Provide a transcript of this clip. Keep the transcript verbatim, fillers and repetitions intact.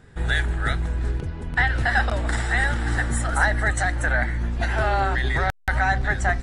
Live, Brooke. I know. I'm, I'm so sorry. I protected her. Uh, really? Brooke, I protected